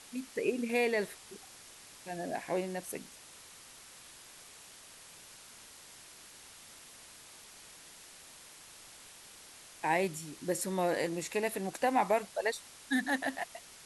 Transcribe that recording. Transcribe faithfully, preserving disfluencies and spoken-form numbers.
ايه إيه الهالة الفنانة حوالين نفسك دي؟ عادي، بس هما المشكلة في المجتمع برضه، بلاش.